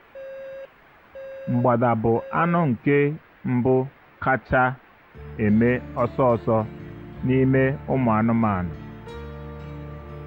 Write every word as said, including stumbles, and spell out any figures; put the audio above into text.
Mgbada bụ anụ nke mbụ kacha eme ọsọ ọsọ n'ime ụmụ anụmanụ.